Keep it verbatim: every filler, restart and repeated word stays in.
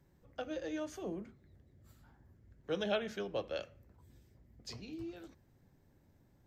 A bit of your food? Brinley, how do you feel about that? Do you...